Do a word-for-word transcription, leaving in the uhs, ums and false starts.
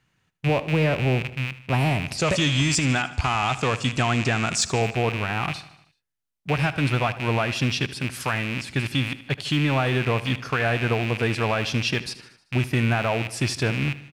what, where it will land. So but if you're using that path, or if you're going down that scoreboard route, what happens with like relationships and friends? Because if you've accumulated or if you've created all of these relationships within that old system,